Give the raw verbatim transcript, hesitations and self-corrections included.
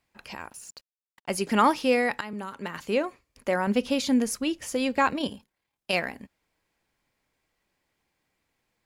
podcast. As you can all hear, I'm not Matthew. They're on vacation this week, so you've got me, Erin.